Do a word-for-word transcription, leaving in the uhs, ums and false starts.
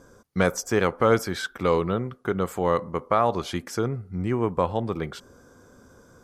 Met therapeutisch klonen kunnen voor bepaalde ziekten nieuwe behandelings...